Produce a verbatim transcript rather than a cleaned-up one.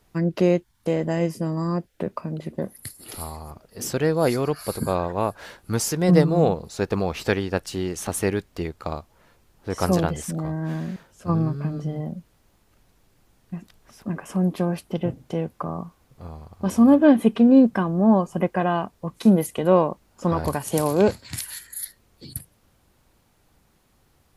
関係って大事だなって感じで。ああ、それはヨーロッパとかは娘でうん。もそうやってもう独り立ちさせるっていうか、そういう感じそうですなんですか？ね。うーそんな感じ。ん。なんか尊重してるっていうか、まあ、その分責任感もそれから大きいんですけど、そのはい。子が背負う。